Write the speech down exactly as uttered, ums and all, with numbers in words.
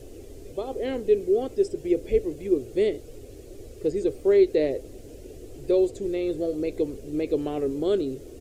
Bob Arum didn't want this to be a pay-per-view event because he's afraid that those two names won't make a make amount of money